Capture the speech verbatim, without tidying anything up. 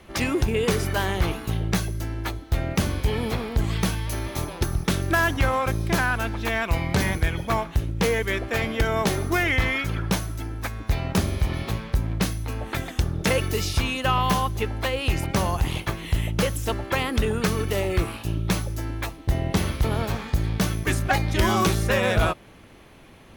do his thing. Mm. Now you're the kind of gentleman that wants everything your way. Take the sheet off your face, boy, it's a brand new day. Uh, respect yourself.